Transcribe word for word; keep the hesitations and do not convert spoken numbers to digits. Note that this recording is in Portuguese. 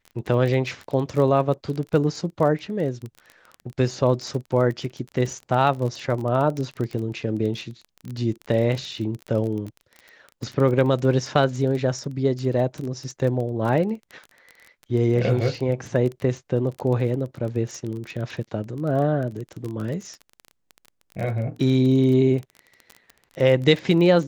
Então a gente controlava tudo pelo suporte mesmo. O pessoal do suporte que testava os chamados, porque não tinha ambiente de teste, então os programadores faziam e já subia direto no sistema online. E aí a gente Aham. tinha que sair testando, correndo para ver se não tinha afetado nada e tudo mais. Aham. E é, definir as